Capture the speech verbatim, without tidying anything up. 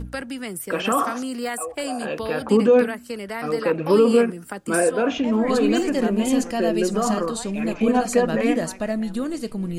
supervivencia de las familias. Amy Poe, directora general de la O I M, enfatizó: los niveles de remesas cada vez más altos son una cuerda salvavidas para millones de comunidades